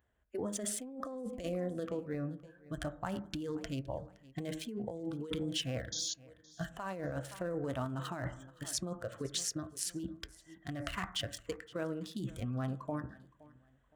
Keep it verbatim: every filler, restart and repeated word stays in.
It was a single bare little room with a white deal table and a few old wooden chairs, a fire of fir wood on the hearth, the smoke of which smelt sweet, and a patch of thick-growing heath in one corner.